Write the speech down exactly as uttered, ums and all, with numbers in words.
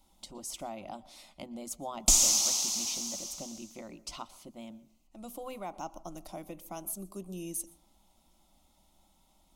to Australia, and there's widespread recognition that it's going to be very tough for them. And before we wrap up on the COVID front, some good news